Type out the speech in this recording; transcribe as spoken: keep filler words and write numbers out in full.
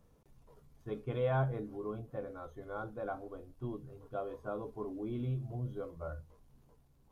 Se crea el Buró Internacional de la Juventud encabezado por Willy Münzenberg.